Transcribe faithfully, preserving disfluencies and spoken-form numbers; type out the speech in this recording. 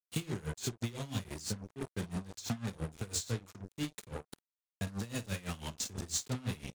Here to the eyes and open in a tale of her sacred peacock, and there they are to this day.